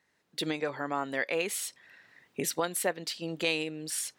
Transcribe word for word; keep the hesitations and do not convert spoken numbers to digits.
Domingo Germán, their ace. He's won seventeen games.